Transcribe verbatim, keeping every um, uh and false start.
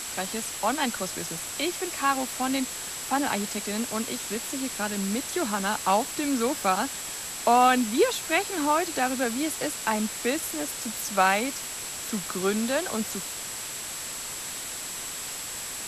erfolgreiches Online-Kurs-Business. Ich bin Caro von den Funnel-Architektinnen und ich sitze hier gerade mit Johanna auf dem Sofa und wir sprechen heute darüber, wie es ist, ein Business zu zweit zu gründen und zu